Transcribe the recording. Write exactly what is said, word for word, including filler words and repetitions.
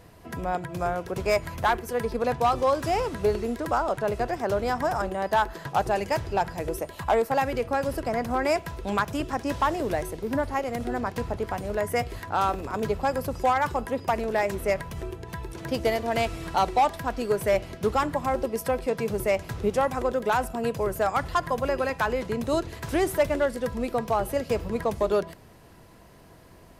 গতিকে তাৰ পিছতে দেখিবলৈ পোৱা গ'ল যে বিল্ডিংটো বা অট্টালিকাটো হেলনীয়া হৈ অন্য এটা অট্টালিকাত লাগ খাই গৈছে আৰু ইফালে আমি দেখুৱাই গৈছোঁ কেনেধৰণে মাটি ফাটি পানী ওলাইছে বিভিন্ন ঠাইত এনেধৰণে মাটি ফাটি পানী ওলাইছে আমি দেখুৱাই গৈছোঁ ফোৱাৰা সদৃশ পানী ওলাই আহিছে ঠিক তেনেধৰণে পথ ফাটি গৈছে দোকান পোহাৰতো বিস্তৰ ক্ষতি হৈছে ভিতৰ ভাগতো গ্লাছ ভাঙি পৰিছে অৰ্থাৎ ক'বলৈ গ'লে কালিৰ দিনটোত ত্ৰিশ ছেকেণ্ডৰ যিটো ভূমিকম্প আছিল সেই ভূমিকম্পটোত